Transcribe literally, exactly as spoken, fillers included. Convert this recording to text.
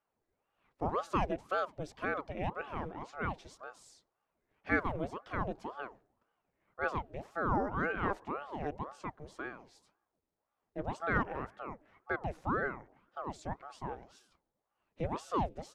For we say that faith was counted to Abraham as righteousness. How was it counted to him? Was it before or after he had been circumcised? It was not after, but before he was circumcised. He received this